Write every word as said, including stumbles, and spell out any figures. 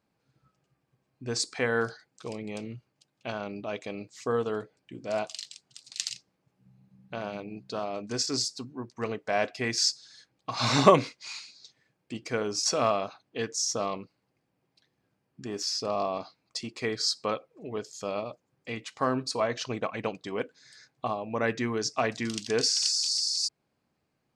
this pair going in, and I can further do that. And uh, this is the really bad case um, because uh, it's um, this uh, T case but with uh, H perm, so I actually don't, I don't do it. Um, what I do is I do this